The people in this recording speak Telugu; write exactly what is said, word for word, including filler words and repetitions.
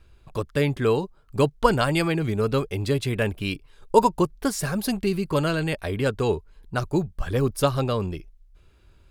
కొత్త ఇంట్లో గొప్ప నాణ్యమైన వినోదం ఎంజాయ్ చేయడానికి ఒక కొత్త శామ్సంగ్ టీవీ కొనాలనే ఐడియాతో నాకు భలే ఉత్సాహంగా ఉంది.